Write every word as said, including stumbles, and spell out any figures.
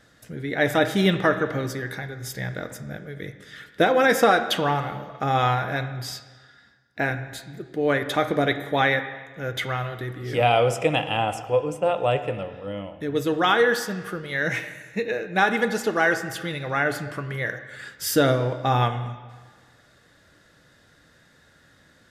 movie. I thought he and Parker Posey are kind of the standouts in that movie. That one I saw at Toronto, uh, and and boy, talk about a quiet uh, Toronto debut. Yeah, I was gonna ask, what was that like in the room? It was a Ryerson premiere, not even just a Ryerson screening, a Ryerson premiere. So um,